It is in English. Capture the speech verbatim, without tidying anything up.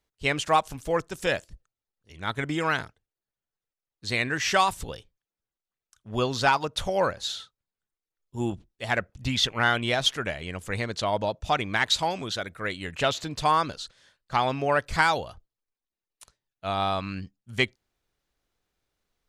Cam's dropped from fourth to fifth. He's not going to be around. Xander Schauffele. Will Zalatoris, who had a decent round yesterday. You know, for him, it's all about putting. Max Homa's had a great year. Justin Thomas. Colin Morikawa. Um, Vic